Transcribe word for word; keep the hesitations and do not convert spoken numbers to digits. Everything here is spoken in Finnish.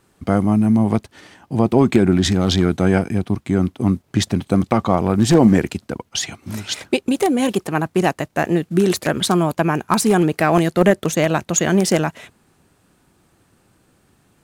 päin, vaan nämä ovat, ovat oikeudellisia asioita ja, ja Turkki on, on pistänyt tämän taka-alla, niin se on merkittävä asia mun mielestä. M- miten merkittävänä pidät, että nyt Billström sanoo tämän asian, mikä on jo todettu siellä tosiaan niin siellä